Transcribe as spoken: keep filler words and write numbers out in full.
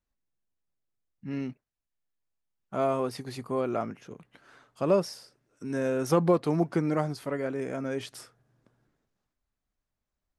امم. اه، هو سيكو سيكو هو اللي عامل شغل. خلاص، نظبط وممكن نروح نتفرج عليه، انا قشطة.